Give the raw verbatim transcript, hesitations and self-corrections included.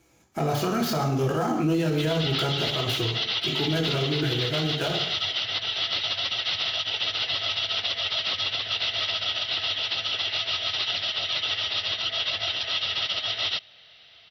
Aleshores a Andorra no hi havia advocat defensor i cometre alguna il·legalitat